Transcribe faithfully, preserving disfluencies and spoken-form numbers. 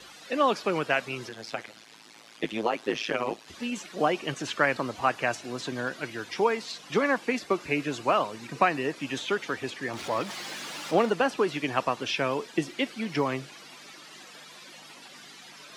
And I'll explain what that means in a second. If you like this show, please like and subscribe on the podcast listener of your choice. Join our Facebook page as well. You can find it if you just search for History Unplugged. And one of the best ways you can help out the show is if you join